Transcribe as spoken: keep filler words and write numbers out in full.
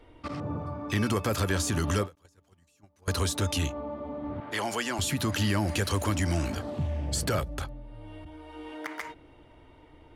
et ne doit pas traverser le globe après sa production pour être stocké et renvoyé ensuite aux clients aux quatre coins du monde. Stop.